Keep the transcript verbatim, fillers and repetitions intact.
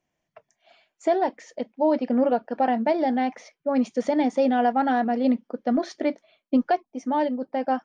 Selleks, et voodiga nurgake parem välja näeks, joonistas Ene seinale vanaema linikute mustrid ning kattis maalingutega